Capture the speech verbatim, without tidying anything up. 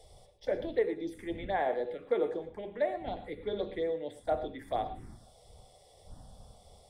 Cioè tu devi discriminare tra quello che è un problema e quello che è uno stato di fatto.